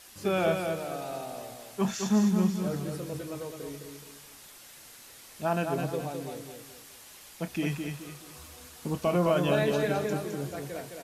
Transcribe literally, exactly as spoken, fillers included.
سر já nevím. Taky. Nebo ta nová nějak.